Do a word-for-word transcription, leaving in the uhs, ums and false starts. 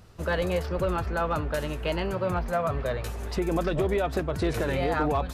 करेंगे, इसमें कोई मसला होगा हम करेंगे, कैनन में कोई मसला होगा हम करेंगे। ठीक है, मतलब जो भी आपसे परचेज करेंगे तो वो आप